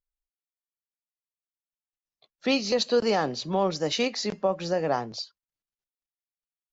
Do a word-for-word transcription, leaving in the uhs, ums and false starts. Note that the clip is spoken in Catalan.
Fills i estudiants, molts de xics i pocs de grans.